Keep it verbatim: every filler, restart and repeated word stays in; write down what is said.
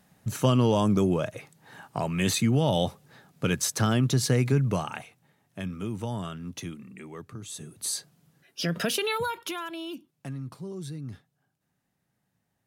Fun along the way. I'll miss you all, but it's time to say goodbye and move on to newer pursuits. You're pushing your luck, Johnny. And in closing,